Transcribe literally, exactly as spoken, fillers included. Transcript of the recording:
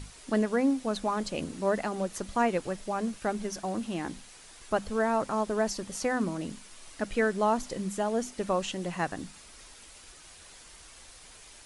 When the ring was wanting, Lord Elmwood supplied it with one from his own hand, but throughout all the rest of the ceremony appeared lost in zealous devotion to heaven.